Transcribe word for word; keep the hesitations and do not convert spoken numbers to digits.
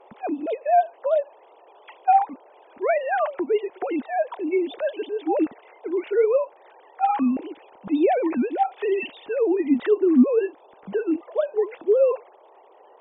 The air is not finished, so if you tilt the wood, it doesn't quite work well.